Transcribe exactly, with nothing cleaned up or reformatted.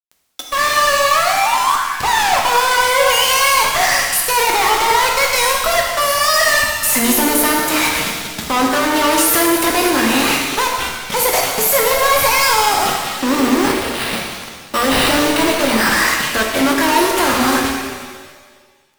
とっても可愛いと思う。